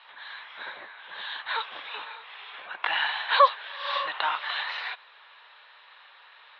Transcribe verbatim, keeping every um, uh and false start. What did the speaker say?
Help me. What the? Help. In the darkness.